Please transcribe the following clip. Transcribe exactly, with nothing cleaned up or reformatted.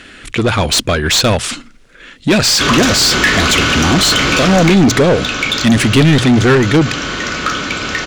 to the house by yourself." "Yes, yes," answered the mouse. "By all means go, and if you get anything very good,